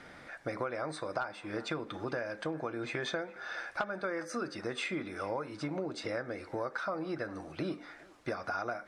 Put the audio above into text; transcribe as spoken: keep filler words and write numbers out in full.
美国两所大学就读的中国留学生，他们对自己的去留以及目前美国抗疫的努力表达了